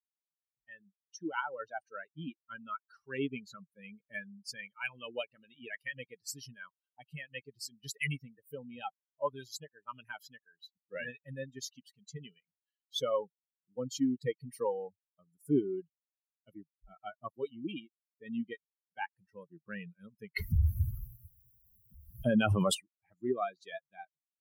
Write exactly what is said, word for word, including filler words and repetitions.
And two hours after I eat, I'm not craving something and saying, I don't know what I'm going to eat. I can't make a decision now. I can't make a decision, just anything to fill me up. Oh, there's a Snickers. I'm going to have Snickers. Right. And, and then just keeps continuing. So once you take control of the food, of your uh, of what you eat, then you get back control of your brain. I don't think enough of us have realized yet that